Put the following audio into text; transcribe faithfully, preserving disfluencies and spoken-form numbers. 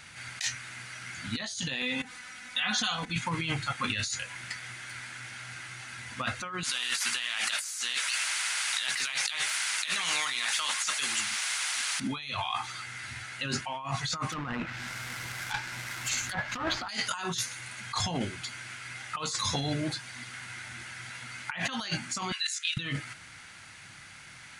Yesterday, actually, before we even talk about yesterday, but Thursday is the day I got sick, because I, I, in the morning, I felt something was way off. It was off or something, like, at first, I, I was cold. I was cold. I felt like someone just either